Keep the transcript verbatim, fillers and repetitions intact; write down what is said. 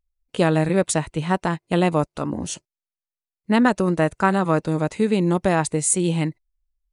Kaikkialle ryöpsähti hätä ja levottomuus. Nämä tunteet kanavoituivat hyvin nopeasti siihen,